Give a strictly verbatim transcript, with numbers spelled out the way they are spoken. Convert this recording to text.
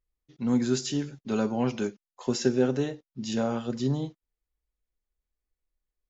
non exhaustive de la branche de Croceverde Giardini.